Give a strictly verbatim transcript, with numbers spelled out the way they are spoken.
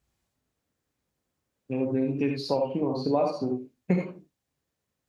Não, não teve sorte não, se lascou.